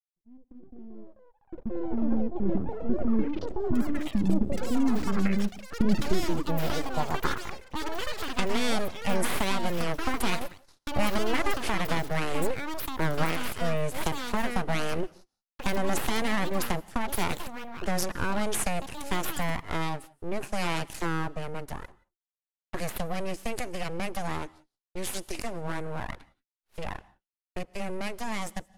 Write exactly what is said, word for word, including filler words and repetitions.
A man inside the neocortex, we have another part of our brain, or wax is the cortical brain, and in the center of the subcortex, there's an almond-shaped cluster of nuclei called the amygdala. Okay, so when you think of the amygdala, you should think of one word, fear. But the amygdala is the